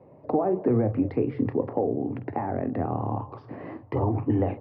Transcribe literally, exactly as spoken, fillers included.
Quite the reputation to uphold, paradox. Don't let